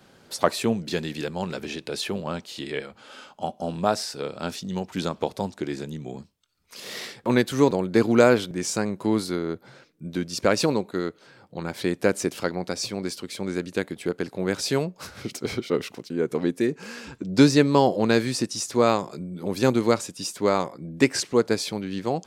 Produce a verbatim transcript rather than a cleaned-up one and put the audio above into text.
Abstraction, bien évidemment, de la végétation, hein, qui est en, en masse infiniment plus importante que les animaux. On est toujours dans le déroulage des cinq causes de disparition, donc euh, on a fait état de cette fragmentation, destruction des habitats que tu appelles conversion. je, je continue à t'embêter. Deuxièmement, on a vu cette histoire, on vient de voir cette histoire d'exploitation du vivant.